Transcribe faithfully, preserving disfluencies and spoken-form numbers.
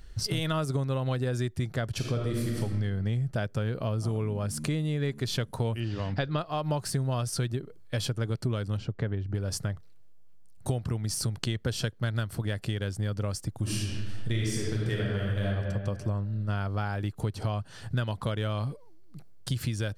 Én azt gondolom, hogy ez itt inkább csak a diffi fog nőni, tehát az olló az kényélik, és akkor hát a maximum az, hogy esetleg a tulajdonosok kevésbé lesznek kompromisszum képesek, mert nem fogják érezni a drasztikus részét, hogy tényleg mennyire eladhatatlanná válik, hogyha nem akarja kifizetni